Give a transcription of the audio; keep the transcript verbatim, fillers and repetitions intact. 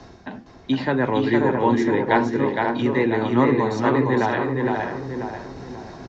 hija de Rodrigo Ponce de Castro y de Leonor González de Lara.